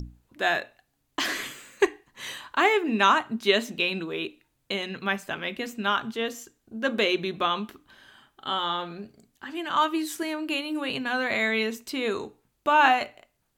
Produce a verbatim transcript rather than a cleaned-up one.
that I have not just gained weight in my stomach. It's not just the baby bump. Um, I mean, obviously I'm gaining weight in other areas too, but